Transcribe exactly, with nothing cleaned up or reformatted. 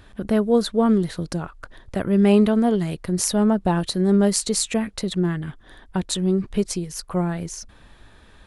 But there was one little duck that remained on the lake and swam about in the most distracted manner, uttering piteous cries.